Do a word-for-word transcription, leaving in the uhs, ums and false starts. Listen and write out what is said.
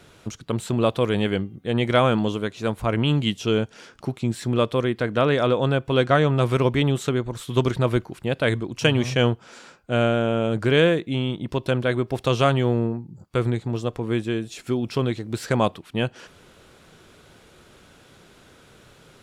na przykład tam symulatory, nie wiem, ja nie grałem może w jakieś tam farmingi czy cooking symulatory i tak dalej, ale one polegają na wyrobieniu sobie po prostu dobrych nawyków, nie? Tak jakby uczeniu mhm. się e, gry i, i potem tak jakby powtarzaniu pewnych, można powiedzieć, wyuczonych jakby schematów, nie?